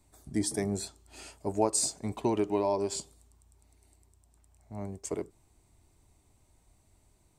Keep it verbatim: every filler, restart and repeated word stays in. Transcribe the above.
these things of what's included with all this. And you put it